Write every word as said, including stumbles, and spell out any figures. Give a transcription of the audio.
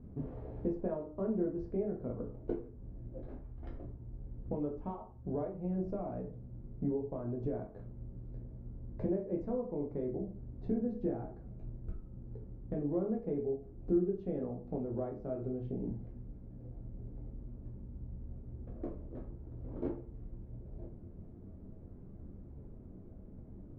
is found under the scanner cover. On the top right-hand side, you will find the jack. Connect a telephone cable to this jack and run the cable through the channel on the right side of the machine.